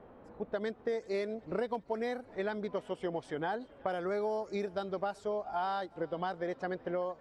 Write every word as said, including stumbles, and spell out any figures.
justamente en recomponer el ámbito socioemocional para luego ir dando paso a retomar derechamente lo,